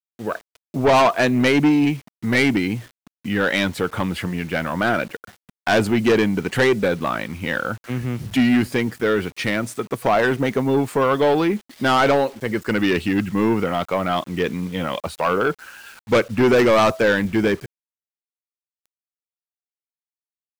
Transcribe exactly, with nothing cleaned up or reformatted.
Right. Well, and maybe, maybe your answer comes from your general manager. As we get into the trade deadline here, mm-hmm. do you think there's a chance that the Flyers make a move for a goalie? Now, I don't think it's going to be a huge move. They're not going out and getting, you know, a starter. But do they go out there and do they